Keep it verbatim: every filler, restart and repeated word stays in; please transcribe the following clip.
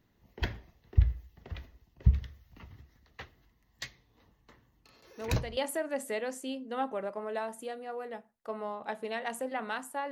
Me gustaría hacer de cero, sí. No me acuerdo cómo la hacía mi abuela. Como al final haces la masa.